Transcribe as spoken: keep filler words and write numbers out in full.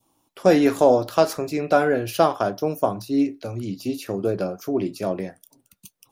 退役后他曾经担任上海中纺机等乙级球队的助理教练。